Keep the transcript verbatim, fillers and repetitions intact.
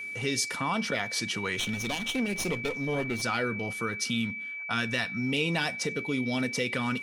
his contract situation is it actually makes it a bit more desirable for a team uh, that may not typically want to take on